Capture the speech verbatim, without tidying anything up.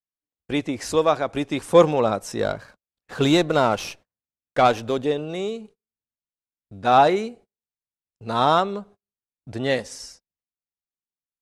pri tých slovách a pri tých formuláciách. Chlieb náš každodenný daj nám dnes.